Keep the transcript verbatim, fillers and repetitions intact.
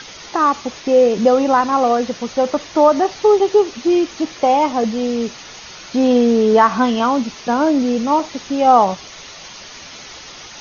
Tá, porque de eu ir lá na loja, porque eu tô toda suja de, de, de terra, de, de arranhão, de sangue. Nossa, aqui, ó.